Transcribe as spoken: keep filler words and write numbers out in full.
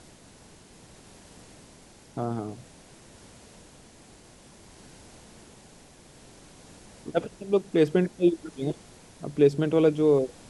हाँ हाँ। या फिर सब लोग प्लेसमेंट का यूज करेंगे। अब प्लेसमेंट वाला जो